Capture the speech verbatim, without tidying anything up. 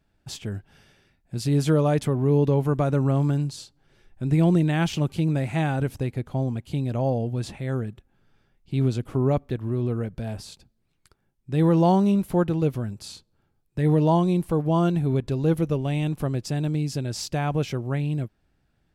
As the Israelites were ruled over by the Romans, and the only national king they had, if they could call him a king at all, was Herod. He was a corrupted ruler at best. They were longing for deliverance. They were longing for one who would deliver the land from its enemies and establish a reign of